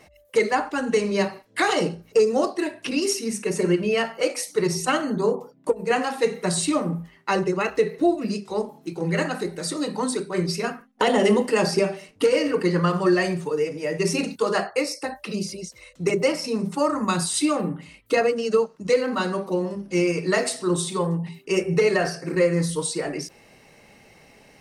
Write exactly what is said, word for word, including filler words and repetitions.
que la pandemia cae en otra crisis que se venía expresando con gran afectación al debate público y con gran afectación en consecuencia a la democracia, que es lo que llamamos la infodemia, es decir, toda esta crisis de desinformación que ha venido de la mano con eh, la explosión eh, de las redes sociales.